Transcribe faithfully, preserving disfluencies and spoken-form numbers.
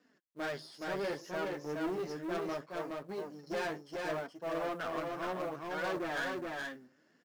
مشرب سمبولیست و مکامی دیگر که طرفداران آنها معتقدند